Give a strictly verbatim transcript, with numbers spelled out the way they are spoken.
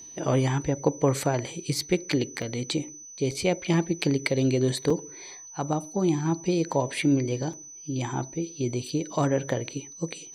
और यहाँ पे आपको प्रोफाइल है, इस पर क्लिक कर दीजिए। जैसे आप यहाँ पे क्लिक करेंगे दोस्तों, अब आपको यहाँ पे एक ऑप्शन मिलेगा, यहाँ पे ये देखिए ऑर्डर करके। ओके,